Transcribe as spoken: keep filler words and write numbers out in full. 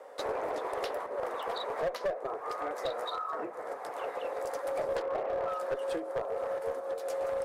What's that, man? That's too far.